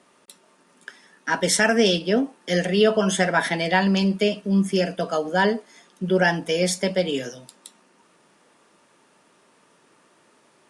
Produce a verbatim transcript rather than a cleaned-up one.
A pesar de ello, el río conserva generalmente un cierto caudal durante este período.